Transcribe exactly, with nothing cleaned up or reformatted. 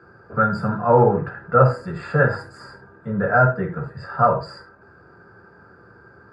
when some old, dusty chests in the attic of his house